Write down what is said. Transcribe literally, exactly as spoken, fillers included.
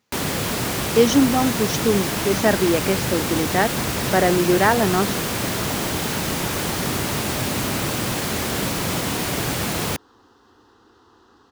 És un bon costum fer servir aquesta utilitat per a millorar la nostra